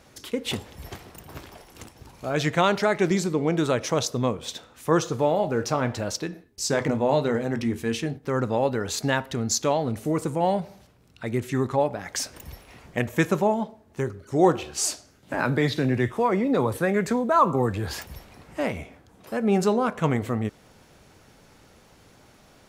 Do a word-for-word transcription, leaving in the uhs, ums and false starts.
kitchen. As your contractor, these are the windows I trust the most. First of all, they're time-tested. Second of all, they're energy efficient. Third of all, they're a snap to install. And fourth of all, I get fewer callbacks. And fifth of all, they're gorgeous. Yeah, based on your decor, you know a thing or two about gorgeous. Hey, that means a lot coming from you.